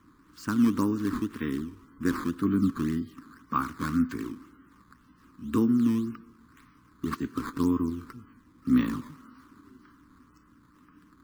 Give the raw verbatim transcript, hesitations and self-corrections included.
Psalmul douăzeci și trei, versetul unu, partea unu. Domnul este păstorul meu.